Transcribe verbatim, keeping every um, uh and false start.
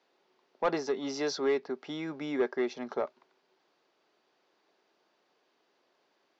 What is the easiest way to P U B Recreation Club?